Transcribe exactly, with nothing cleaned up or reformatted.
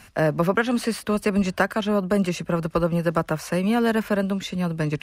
Bo wyobrażam sobie, sytuacja będzie taka, że odbędzie się prawdopodobnie debata w Sejmie, ale referendum się nie odbędzie.